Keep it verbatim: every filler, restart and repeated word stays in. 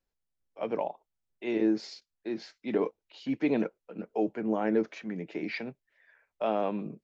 of it all is is you know keeping an an open line of communication. Um,